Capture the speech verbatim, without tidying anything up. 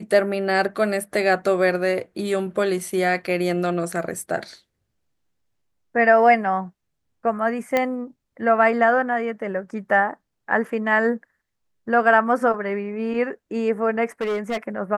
y terminar con este gato verde y un policía queriéndonos arrestar. Pero bueno, como dicen, lo bailado nadie te lo quita. Al final logramos sobrevivir y fue una experiencia que nos va